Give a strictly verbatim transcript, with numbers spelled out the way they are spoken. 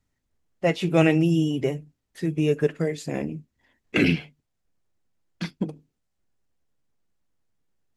that you're gonna need to be a good person.